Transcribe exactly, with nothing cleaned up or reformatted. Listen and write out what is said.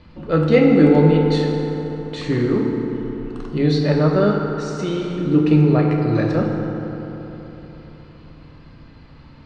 Again, we will need to use another C looking like letter.